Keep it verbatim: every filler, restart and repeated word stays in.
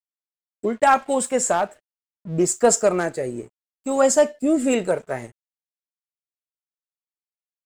उल्टा आपको उसके साथ डिस्कस करना चाहिए कि वो ऐसा क्यों फील करता है।